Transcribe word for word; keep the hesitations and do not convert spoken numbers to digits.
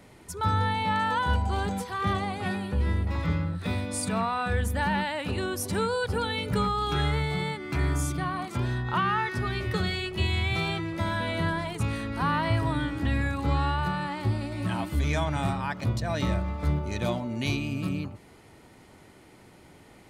It's my appetite. Stars that used to twinkle in the skies are twinkling in my eyes. I wonder why. Now, Fiona, I can tell you, you don't need